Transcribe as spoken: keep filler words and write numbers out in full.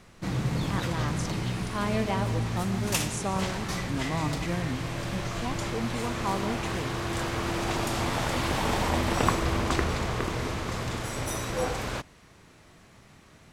At last, tired out with hunger and sorrow and the long journey, they crept into a hollow tree.